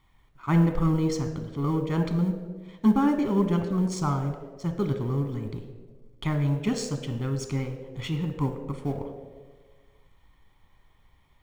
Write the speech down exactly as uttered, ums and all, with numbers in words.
Behind the pony sat the little old gentleman, and by the old gentleman's side sat the little old lady, carrying just such a nosegay as she had brought before.